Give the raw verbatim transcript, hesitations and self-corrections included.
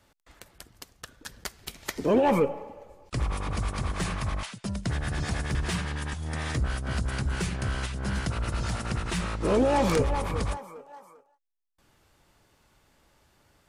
I love it! I love it!